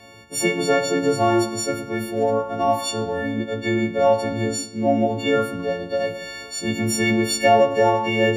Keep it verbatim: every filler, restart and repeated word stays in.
The ship was actually designed specifically for an offshore marine, and being built in use no more gear from day to day, so you can see we've scalloped out the edge.